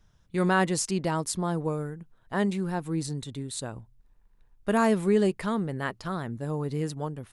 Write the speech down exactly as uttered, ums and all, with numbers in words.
Your Majesty doubts my word, and you have reason to do so. But I have really come in that time, though it is wonderful.